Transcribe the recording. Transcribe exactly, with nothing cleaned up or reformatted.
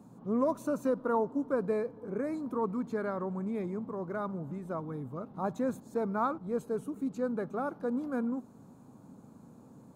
În loc să se preocupe de reintroducerea României în programul Visa Waiver, acest semnal este suficient de clar că nimeni nu